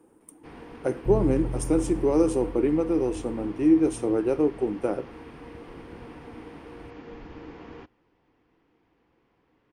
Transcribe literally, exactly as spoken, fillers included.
Actualment estan situades al perímetre del cementiri de Savallà del Comtat.